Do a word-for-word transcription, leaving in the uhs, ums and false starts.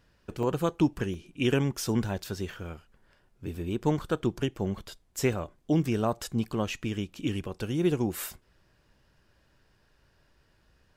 Wurde von Tupri, ihrem Gesundheitsversicherer. w w w punkt atupri punkt c h. Und wie lädt Nicola Spirig ihre Batterie wieder auf?